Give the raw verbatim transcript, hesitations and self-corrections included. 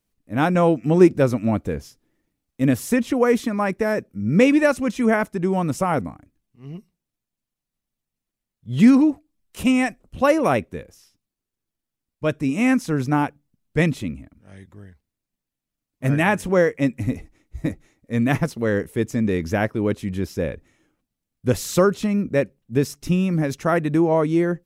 and I know Malik doesn't want this, in a situation like that, maybe that's what you have to do on the sideline. Mm-hmm. You can't play like this. But the answer is not benching him. I agree. And I that's agree. where and, and that's where it fits into exactly what you just said. The searching that this team has tried to do all year,